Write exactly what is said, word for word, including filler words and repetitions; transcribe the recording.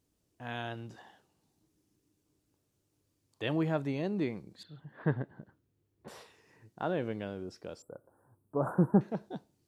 And then we have the endings. I'm not even gonna discuss that. But